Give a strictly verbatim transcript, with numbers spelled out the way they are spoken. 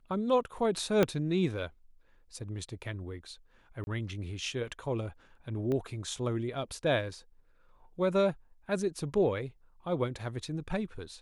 "I'm not quite certain neither," said Mister Kenwigs, arranging his shirt collar and walking slowly upstairs, "whether, as it's a boy, I won't have it in the papers."